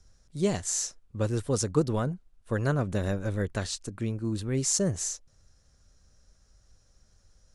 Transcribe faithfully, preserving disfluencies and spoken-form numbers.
Yes, but it was a good one, for none of them have ever touched the Green Gooseberry since.